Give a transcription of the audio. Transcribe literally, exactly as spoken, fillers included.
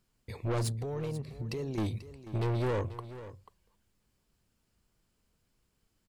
He was born in Delhi, New York.